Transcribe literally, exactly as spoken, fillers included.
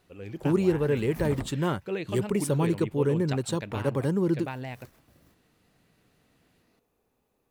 Courier வர late ஆயிடுச்சுன்னா எப்படி சமாளிக்க போறேன்னு நினைச்சா படபடன்னு வருது.